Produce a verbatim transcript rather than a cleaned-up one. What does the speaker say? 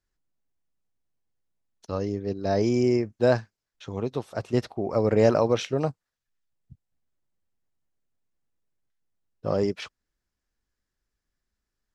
طيب اللعيب ده شهرته في اتلتيكو او الريال او برشلونة؟ طيب ش-